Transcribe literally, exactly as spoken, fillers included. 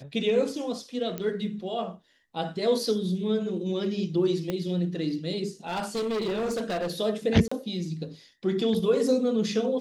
Criança é um aspirador de pó até os seus um ano, um ano e dois meses, um ano e três meses. A semelhança, cara, é só a diferença física. Porque os dois andam no chão,